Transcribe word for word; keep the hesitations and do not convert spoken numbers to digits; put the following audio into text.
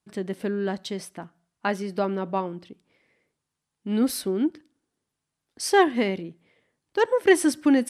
de felul acesta, a zis doamna Bowntry. Nu sunt? Sir Harry, doar nu vreți să spuneți